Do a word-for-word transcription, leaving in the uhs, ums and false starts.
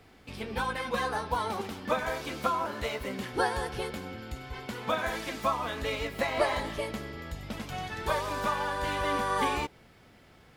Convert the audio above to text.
You know them well I won't. Working for a living. Working. Working for a living. Working. Working for a living.